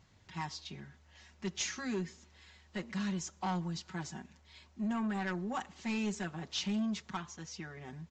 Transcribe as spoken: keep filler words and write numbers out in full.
past year. The truth that God is always present. No matter what phase of a change process you're in,